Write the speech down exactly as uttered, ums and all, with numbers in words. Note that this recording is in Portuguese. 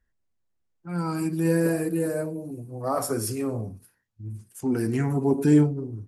Ah, ele é, ele é um, um açazinho, um fuleirinho. Eu botei um.